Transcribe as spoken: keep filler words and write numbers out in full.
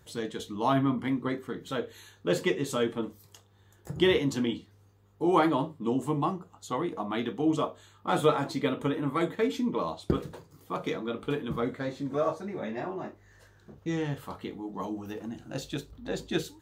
So they're just lime and pink grapefruit. So let's get this open. Get it into me. Oh, hang on. Northern Monk. Sorry, I made a balls up. I was actually going to put it in a vocation glass, but fuck it. I'm going to put it in a vocation glass anyway now, aren't I? Yeah, fuck it. We'll roll with it, innit? Let's just, let's just